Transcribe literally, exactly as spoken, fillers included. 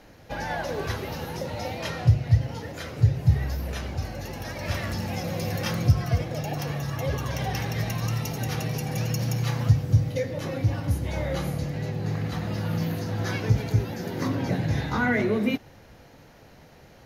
All right, we'll be